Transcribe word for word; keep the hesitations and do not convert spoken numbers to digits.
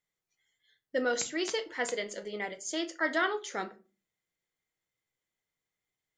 The most recent presidents of the United States are Donald Trump,